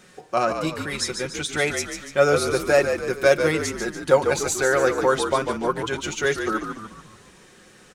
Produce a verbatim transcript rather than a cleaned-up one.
uh, decrease of interest rates. Now, those are the Fed, the Fed rates that don't necessarily correspond to mortgage interest rates, but